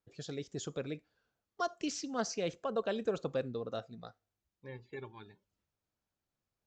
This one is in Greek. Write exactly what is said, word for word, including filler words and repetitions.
ποιος ελέγχει τη Super League. Μα τι σημασία έχει, πάντα ο καλύτερος το παίρνει το πρωτάθλημα. Ναι, χαίρομαι πολύ.